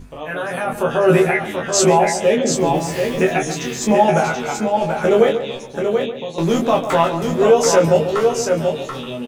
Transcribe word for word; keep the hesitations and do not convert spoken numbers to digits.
And I have for her the extra small stick, small stick, the extra small back, small back, and the weight, and the weight, a loop up front, real simple, real simple.